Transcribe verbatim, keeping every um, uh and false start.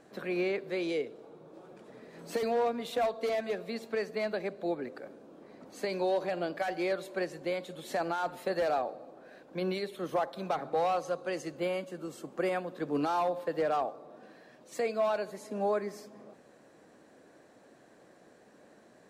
Trier Veilleux. Senhor Michel Temer, vice-presidente da República. Senhor Renan Calheiros, presidente do Senado Federal. Ministro Joaquim Barbosa, presidente do Supremo Tribunal Federal. Senhoras e senhores,